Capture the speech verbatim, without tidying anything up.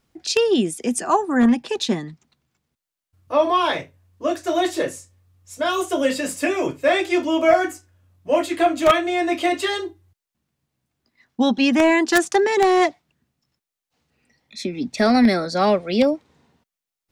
Geez, it's over in the kitchen. Oh my! Looks delicious! Smells delicious too! Thank you, Bluebirds! Won't you come join me in the kitchen? We'll be there in just a minute. Should we tell them it was all real?